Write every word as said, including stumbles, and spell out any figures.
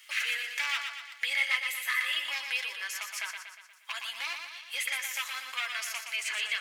फेरि त मेरा लागि साह्रै गम्भीर हुन सक्छ अनि म यसलाई सहन गर्न सक्ने छैन।